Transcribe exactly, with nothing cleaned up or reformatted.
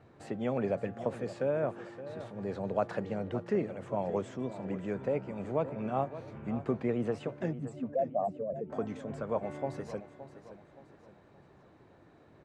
Les enseignants, on les appelle professeurs, ce sont des endroits très bien dotés, à la fois en ressources, en bibliothèques, et on voit qu'on a une paupérisation indiscutable par rapport à cette production de savoir en France. Et ça...